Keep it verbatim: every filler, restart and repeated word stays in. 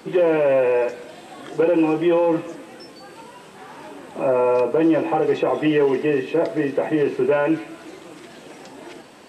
بلد موبيول بني الحركة الشعبية والجيش الشعبي تحرير السودان